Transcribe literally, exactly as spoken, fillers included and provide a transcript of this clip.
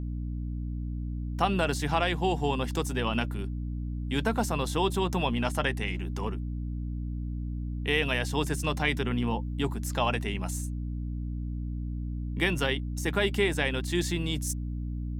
単なる支払い方法の一つではなく、豊かさの象徴ともみなされているドル。映画や小説のタイトルにもよく使われています。現在、世界経済の中心に位置